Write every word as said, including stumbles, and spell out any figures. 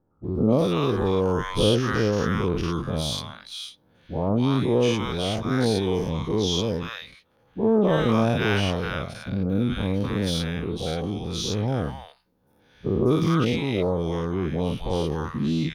Another pleasure dance. One goes Latin and goes right. We're not Latin and then point in with all of the home. The urgent warrior one part of me,